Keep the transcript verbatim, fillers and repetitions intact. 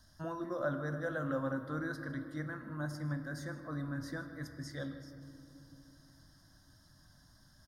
Un módulo alberga los laboratorios que requieren una cimentación o dimensión especiales.